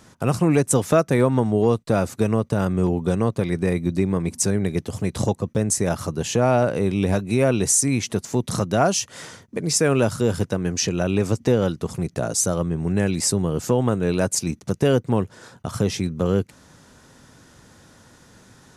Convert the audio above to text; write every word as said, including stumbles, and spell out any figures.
אנחנו לצרפת, היום אמורות ההפגנות המאורגנות על ידי האיגודים המקצועיים נגד תוכנית חוק הפנסיה החדשה להגיע לשיא השתתפות חדש, בניסיון להכריח את הממשלה לוותר על תוכניתה. השר הממונה על יישום הרפורמה נאלץ להתפטר אתמול אחרי שהתברר